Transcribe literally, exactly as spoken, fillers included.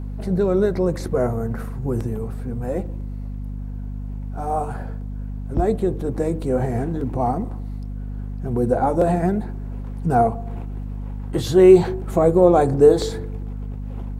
To do a little experiment with you, if you may. Uh, I'd like you to take your hand in palm, and with the other hand, now, you see, if I go like this,